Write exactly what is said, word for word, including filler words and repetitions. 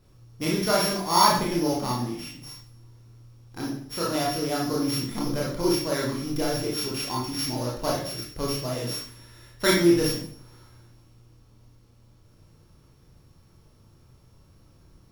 Maybe try some odd pick and roll combinations. And certainly actually I'm going to become a better post player, which he does get switched onto smaller players. His post play is frankly this